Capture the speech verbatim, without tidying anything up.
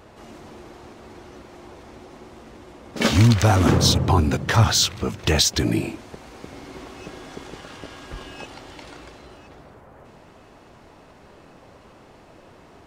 You balance upon the cusp of destiny.